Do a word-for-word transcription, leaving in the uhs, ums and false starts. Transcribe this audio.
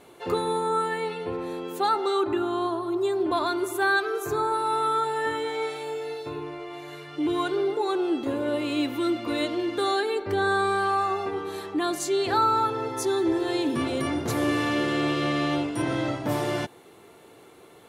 Côi phá mưu đồ nhưng bọn gian dối, muốn muôn đời vương quyền tối cao, nào tri ân cho người hiền trí.